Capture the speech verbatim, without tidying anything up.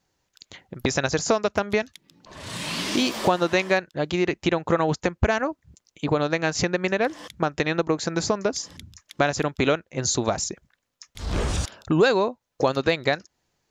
Empiezan a hacer sondas también. Y cuando tengan, aquí tira un cronobús temprano. Y cuando tengan cien de mineral, manteniendo producción de sondas, van a hacer un pilón en su base. Luego, cuando tengan